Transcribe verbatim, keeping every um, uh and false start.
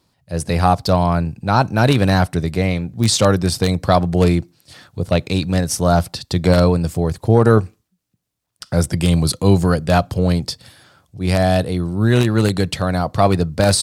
as they hopped on, not not even after the game. We started this thing probably with like eight minutes left to go in the fourth quarter. As the game was over at that point, we had a really, really good turnout, probably the best